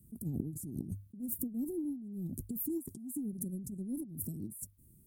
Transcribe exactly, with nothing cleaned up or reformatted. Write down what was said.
That routine. With the weather warming up, it feels easier to get into the rhythm of things.